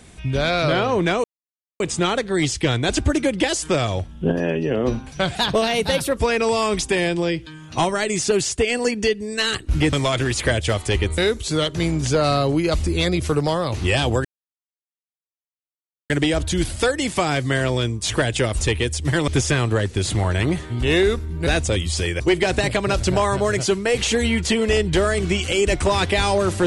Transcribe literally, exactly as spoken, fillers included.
No. No, no. It's not a grease gun. That's a pretty good guess, though. Yeah, you know. Well, hey, thanks for playing along, Stanley. Alrighty, so Stanley did not get the lottery scratch-off tickets. Oops, so that means uh, we up the ante for tomorrow. Yeah, we're going to be up to thirty-five Maryland scratch-off tickets. Maryland, the sound right this morning. Nope, nope. That's how you say that. We've got that coming up tomorrow morning, so make sure you tune in during the eight o'clock hour for